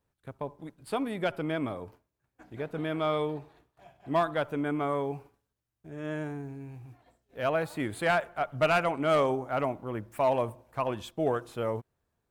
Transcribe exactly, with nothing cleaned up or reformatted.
Couple, some of you got the memo. You got the memo. Mark got the memo. Eh, L S U. See, I, I, but I don't know. I don't really follow college sports, so